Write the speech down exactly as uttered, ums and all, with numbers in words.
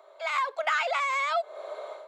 แล้วก็ได้แล้ว